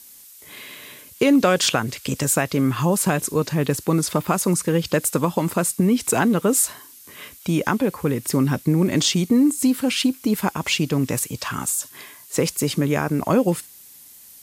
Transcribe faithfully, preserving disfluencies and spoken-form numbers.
In Deutschland geht es seit dem Haushaltsurteil des Bundesverfassungsgerichts letzte Woche um fast nichts anderes. Die Ampelkoalition hat nun entschieden, sie verschiebt die Verabschiedung des Etats. sechzig Milliarden Euro